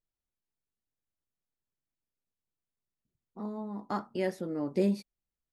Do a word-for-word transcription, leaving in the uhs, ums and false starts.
ああ、あ、いや、その、電車。